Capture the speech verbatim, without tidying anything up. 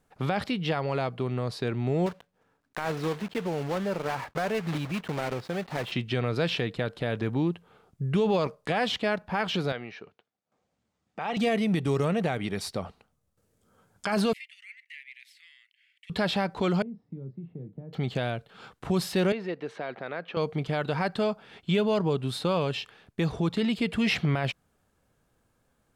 وقتی جمال عبدالناصر مرد، قذافی که به عنوان رهبر لیبی تو مراسم تشییع جنازه شرکت کرده بود، دو بار غش کرد، پخش زمین شد. برگردیم به دوران دبیرستان. قذافی دوران دبیرستان تو تشکل‌های سیاسی شرکت می‌کرد، پوسترهای ضد سلطنت چاپ می‌کرد و حتی یه بار با دوستاش به هتلی که توش مش